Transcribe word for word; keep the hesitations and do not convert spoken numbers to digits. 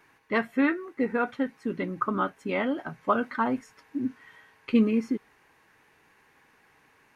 Der Film gehörte zu den kommerziell erfolgreichsten chinesischen